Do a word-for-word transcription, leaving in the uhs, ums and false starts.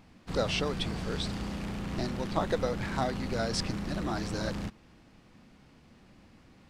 I'll show it to you first, and we'll talk about how you guys can minimize that